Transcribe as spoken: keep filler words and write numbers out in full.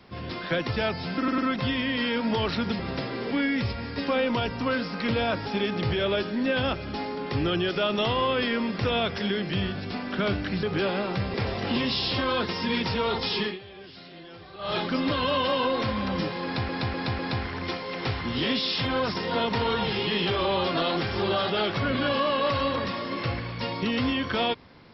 Хотят другие, может быть, поймать твой взгляд средь бела дня, но не дано им так любить, как тебя. Еще цветет черешня за окном, еще с тобой ее нам сладок мед, и никак